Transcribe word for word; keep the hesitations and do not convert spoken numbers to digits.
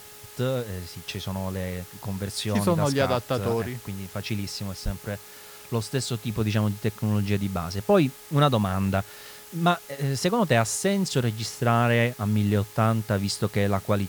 eh, sì, ci sono le conversioni, ci sono gli SCART, adattatori, eh, quindi facilissimo, è sempre lo stesso tipo, diciamo, di tecnologia di base. Poi una domanda: ma eh, secondo te ha senso registrare a mille ottanta visto che la qualità